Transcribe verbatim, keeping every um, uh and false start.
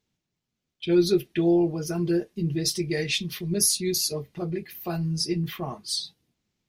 Joseph Daul was under investigation for misuse of public funds in France.